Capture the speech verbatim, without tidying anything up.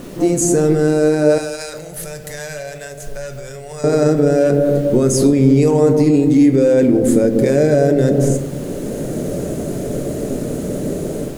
السماء فكانت أبوابا وسيرت الجبال فكانت